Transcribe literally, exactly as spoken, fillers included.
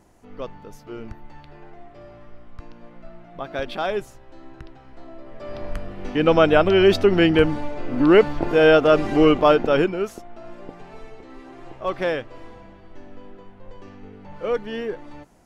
Gottes Willen. Mach keinen Scheiß. Geh nochmal in die andere Richtung wegen dem Grip, der ja dann wohl bald dahin ist. Okay. Irgendwie